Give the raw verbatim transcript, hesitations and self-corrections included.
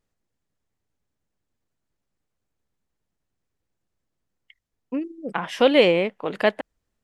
উম, আসলে কলকাতা